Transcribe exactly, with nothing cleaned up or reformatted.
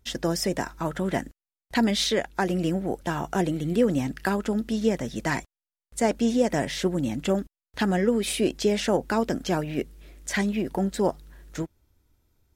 十多岁的澳洲人，他们是二零零五到二零零六年高中毕业的一代。在毕业的十五年中，他们陆续接受高等教育，参与工作，